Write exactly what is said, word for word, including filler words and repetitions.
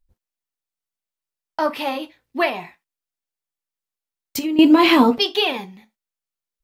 Okay, where? Do you need my help? Begin!